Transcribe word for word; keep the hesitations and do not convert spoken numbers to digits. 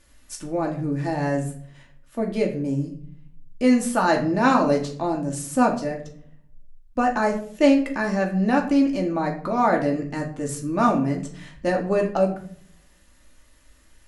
one who has, forgive me, inside knowledge on the subject, but I think I have nothing in my garden at this moment that would ag-